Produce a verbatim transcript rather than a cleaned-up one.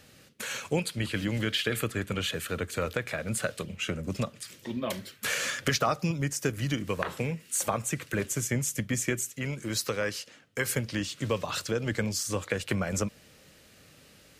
Und Michael Jung wird stellvertretender Chefredakteur der Kleinen Zeitung. Schönen guten Abend. Guten Abend. Wir starten mit der Videoüberwachung. zwanzig Plätze sind es, die bis jetzt in Österreich öffentlich überwacht werden. Wir können uns das auch gleich gemeinsam